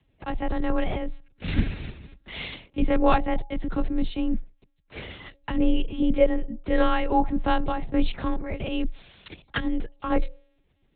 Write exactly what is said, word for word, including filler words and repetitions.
I said, I know what it is. He said, what? I said, it's a coffee machine. And he, he didn't deny or confirm, but I suppose you can't really. And I